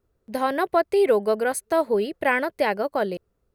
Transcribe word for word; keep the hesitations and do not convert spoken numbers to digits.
ଧନପତି ରୋଗଗ୍ରସ୍ତ ହୋଇ ପ୍ରାଣତ୍ୟାଗ କଲେ ।